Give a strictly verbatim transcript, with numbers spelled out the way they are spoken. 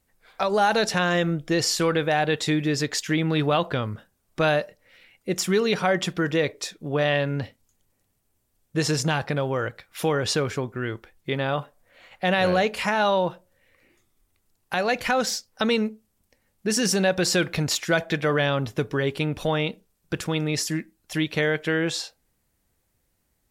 A lot of time, this sort of attitude is extremely welcome, but it's really hard to predict when this is not going to work for a social group, you know? And I right. like how, I like how, I mean, this is an episode constructed around the breaking point between these th- three characters.